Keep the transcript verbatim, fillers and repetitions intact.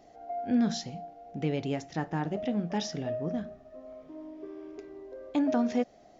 No sé, deberías tratar de preguntárselo al Buda. Entonces